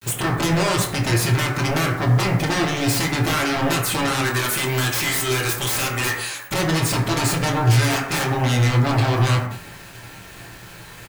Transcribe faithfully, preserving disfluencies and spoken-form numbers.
Il nostro primo ospite si tratta di Marco Bentivogli, segretario nazionale della FIMCISL, responsabile proprio del settore siderurgia e alluminio. Buongiorno.